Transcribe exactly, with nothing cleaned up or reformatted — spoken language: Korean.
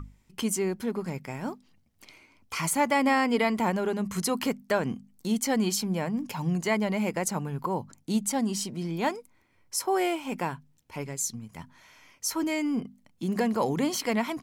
퀴즈 풀고 갈까요? 다사다난이란 단어로는 부족했던 이천이십 년 경자년의 해가 저물고 이천이십일 년 소의 해가 밝았습니다. 소는 인간과 오랜 시간을 함께